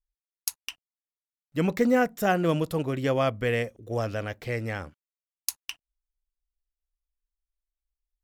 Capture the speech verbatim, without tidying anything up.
Jomo Kenyatta niwe mutongoria wa mbere gwathana Kenya.